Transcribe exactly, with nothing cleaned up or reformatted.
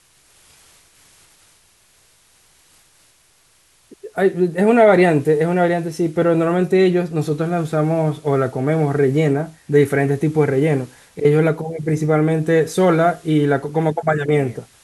Ay, es una variante, es una variante, sí, pero normalmente ellos, nosotros la usamos o la comemos rellena de diferentes tipos de relleno. Ellos la comen principalmente sola y la co- como acompañamiento.